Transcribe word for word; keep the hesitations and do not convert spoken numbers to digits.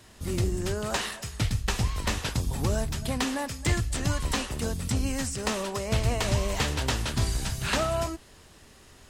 You, what can I do to take your tears away?